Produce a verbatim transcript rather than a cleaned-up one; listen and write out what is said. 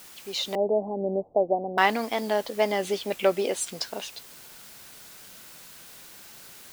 wie schnell der Herr Minister seine Meinung ändert, wenn er sich mit Lobbyisten trifft.